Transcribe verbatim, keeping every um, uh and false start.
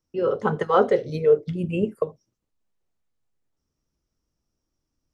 Io tante volte gli, gli dico.